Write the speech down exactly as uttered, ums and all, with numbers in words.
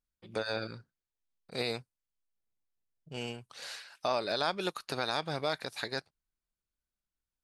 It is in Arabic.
ب... ايه. مم. اه الالعاب اللي كنت بلعبها بقى كانت حاجات